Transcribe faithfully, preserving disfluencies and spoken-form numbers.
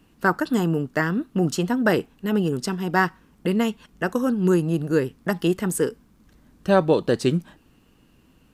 Vào các ngày mùng tám, mùng chín tháng bảy năm hai nghìn không trăm hai mươi ba, đến nay đã có hơn mười nghìn người đăng ký tham dự. Theo Bộ Tài chính,